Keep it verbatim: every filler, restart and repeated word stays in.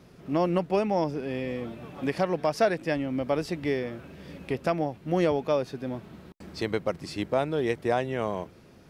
No, no podemos eh, dejarlo pasar este año, me parece que, que estamos muy abocados a ese tema. Siempre participando y este año